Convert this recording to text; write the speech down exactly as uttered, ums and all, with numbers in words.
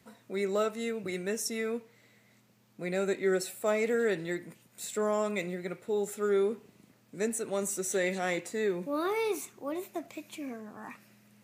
We love you. We miss you. We know that you're a fighter and you're strong and you're going to pull through. Vincent wants to say hi too. What is, what is the picture?